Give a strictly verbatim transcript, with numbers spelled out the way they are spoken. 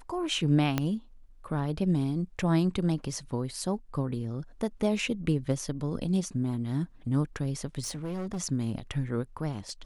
"Of course you may," cried the man, trying to make his voice so cordial that there should be visible in his manner no trace of his real dismay at her request.